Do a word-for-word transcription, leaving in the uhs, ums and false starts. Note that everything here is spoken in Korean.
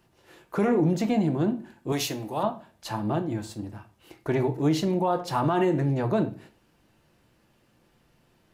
그를 움직인 힘은 의심과 자만이었습니다. 그리고 의심과 자만의 능력은